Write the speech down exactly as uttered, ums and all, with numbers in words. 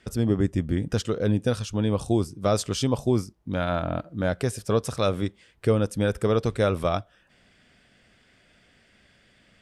עצמי ב-בי טו בי, אני אתן לך שמונים אחוז, ואז שלושים אחוז מה, מהכסף אתה לא צריך להביא כהון עצמי, אלא תקבל אותו כהלוואה.